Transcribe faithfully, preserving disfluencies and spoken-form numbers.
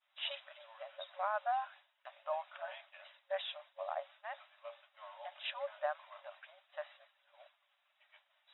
chiefly that the Father has taught us with special politeness and showed them the princess's room.